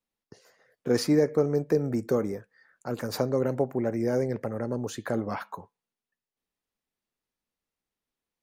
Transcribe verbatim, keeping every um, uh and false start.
Reside actualmente en Vitoria, alcanzando gran popularidad en el panorama musical vasco.